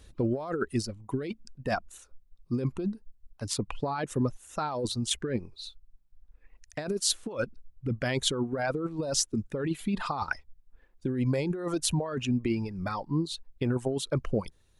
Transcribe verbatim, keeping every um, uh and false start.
The water is of great depth, limpid, and supplied from a thousand springs. At its foot, the banks are rather less than thirty feet high, the remainder of its margin being in mountains, intervals, and points.